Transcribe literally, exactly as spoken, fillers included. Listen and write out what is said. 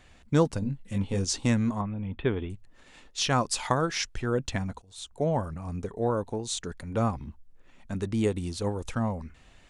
Milton, in his Hymn on the Nativity, shouts harsh puritanical scorn on the oracles stricken dumb, and the deities overthrown.